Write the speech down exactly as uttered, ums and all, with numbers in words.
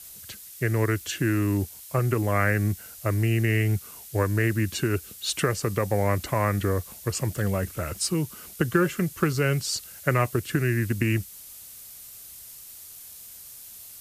in order to underline a meaning or maybe to stress a double entendre or something like that. So the Gershwin presents an opportunity to be